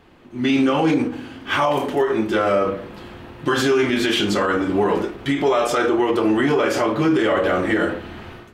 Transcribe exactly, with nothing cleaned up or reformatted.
Me knowing how important uh, Brazilian musicians are in the world. People outside the world don't realize how good they are down here.